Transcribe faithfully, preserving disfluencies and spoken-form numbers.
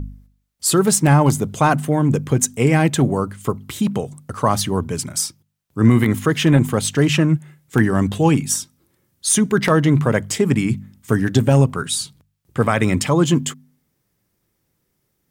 ServiceNow is the platform that puts A I to work for people across your business, removing friction and frustration for your employees, supercharging productivity for your developers, providing intelligent tools